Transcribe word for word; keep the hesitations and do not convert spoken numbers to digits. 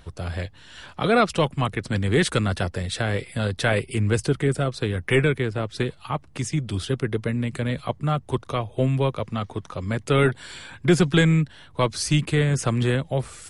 होता है। अगर आप स्टॉक मार्केट्स में निवेश करना चाहते हैं, चाहे चाहे इन्वेस्टर के हिसाब से या ट्रेडर के हिसाब से, आप किसी दूसरे पे डिपेंड नहीं करें। अपना खुद का होमवर्क, अपना खुद का मेथड, डिसिप्लिन को आप सीखें, समझें और